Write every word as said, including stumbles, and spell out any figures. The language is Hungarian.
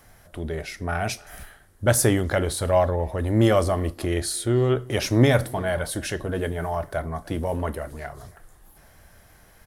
tud és más. Beszéljünk először arról, hogy mi az, ami készül, és miért van erre szükség, hogy legyen ilyen alternatíva a magyar nyelven.